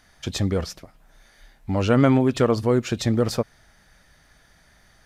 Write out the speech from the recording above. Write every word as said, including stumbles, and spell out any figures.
przedsiębiorstwa. Możemy mówić o rozwoju przedsiębiorstwa